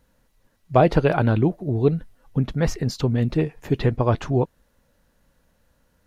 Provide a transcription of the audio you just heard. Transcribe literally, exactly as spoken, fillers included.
Weitere Analoguhren und Messinstrumente für Temperatur